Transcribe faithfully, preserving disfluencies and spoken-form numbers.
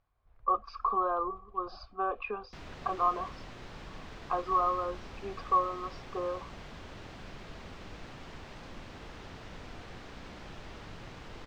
Utskulel was virtuous and honest, as well as beautiful and austere.